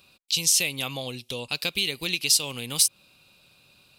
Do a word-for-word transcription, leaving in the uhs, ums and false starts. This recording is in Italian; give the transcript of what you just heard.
ci insegna molto a capire quelli che sono i nostri